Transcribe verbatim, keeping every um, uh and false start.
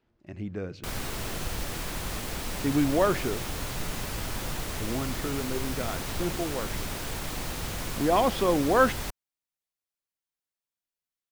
and he does it. See, we worship the one true and living God. Simple worship. We also worship